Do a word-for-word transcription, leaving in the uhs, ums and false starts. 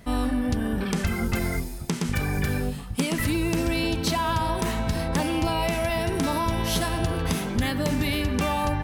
If you reach out and blow your emotion, never be broke.